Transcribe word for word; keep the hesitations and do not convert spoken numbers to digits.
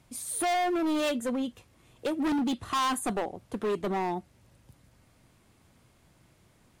So many eggs a week, it wouldn't be possible to breed them all.